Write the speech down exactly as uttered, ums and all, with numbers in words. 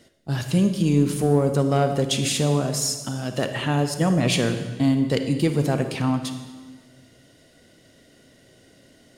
Uh, thank you for the love that you show us uh, that has no measure and that you give without account.